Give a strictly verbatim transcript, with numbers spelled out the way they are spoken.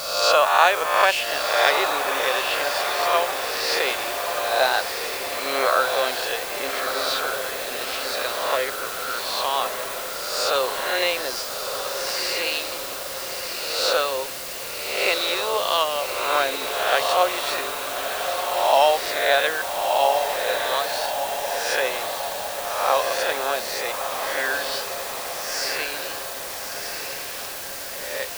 So I have a question. I didn't even get a chance to tell Sadie that you are going to introduce her and that she's going to play her first song. So her name is Sadie. So can you, uh, when I tell you to all together, all at once, say, I'll tell you when, say, here's Sadie.